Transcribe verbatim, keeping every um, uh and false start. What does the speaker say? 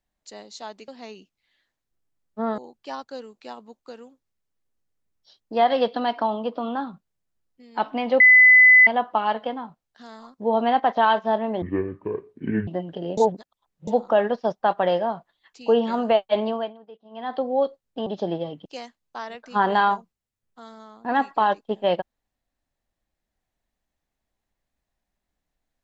चाहे शादी तो है ही। हाँ तो क्या करूँ, क्या बुक करूँ? यार, ये तो मैं कहूंगी तुम ना हम्म। अपने जो वाला पार्क है ना, हाँ। वो हमें ना पचास हजार में मिल जाएगा एक दिन के लिए। वो बुक हाँ। कर लो, सस्ता पड़ेगा। कोई ठीक है। हम वेन्यू वेन्यू देखेंगे ना तो वो तीन ही चली जाएगी। ठीक है, पार्क ठीक खाना, रहेगा। हाँ है ना, ठीक है पार्क ठीक ठीक है। रहेगा।